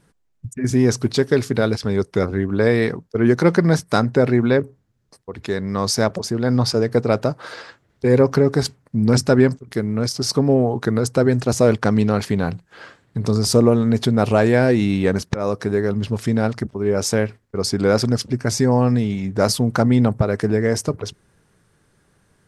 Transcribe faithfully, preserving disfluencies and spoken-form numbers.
Sí, sí, escuché que el final es medio terrible, pero yo creo que no es tan terrible porque no sea posible, no sé de qué trata, pero creo que es- no está bien porque no es, es como que no está bien trazado el camino al final. Entonces solo le han hecho una raya y han esperado que llegue al mismo final que podría ser, pero si le das una explicación y das un camino para que llegue a esto, pues